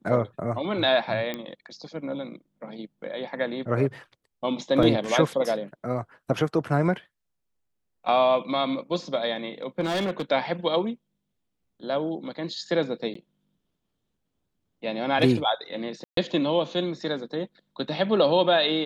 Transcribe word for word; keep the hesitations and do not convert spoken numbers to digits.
اه اه. عموما آه، يعني كريستوفر نولان رهيب، اي حاجه ليه ب- رهيب. هو مستنيها، طيب ببقى عايز اتفرج شفت، عليها. اه طب شفت اوبنهايمر؟ اه ما ما- بص بقى، يعني اوبنهايمر كنت هحبه قوي لو ما كانش سيره ذاتيه. يعني انا عرفت ليه؟ بعد، يعني عرفت ان هو فيلم سيره ذاتيه، كنت احبه لو هو بقى ايه،